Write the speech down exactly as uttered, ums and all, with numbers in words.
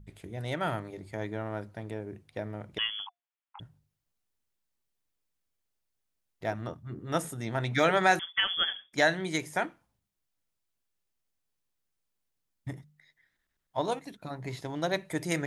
gerekiyor. Yani yememem gerekiyor. Her görmemezlikten gel gelme gel yani na- nasıl diyeyim? Hani görmemez gelmeyeceksem olabilir kanka işte. Bunlar hep kötü yemek.